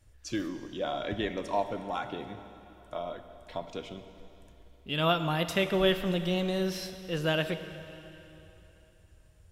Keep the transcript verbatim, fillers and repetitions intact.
to, yeah, a game that's often lacking uh, competition. You know what my takeaway from the game is? Is that if it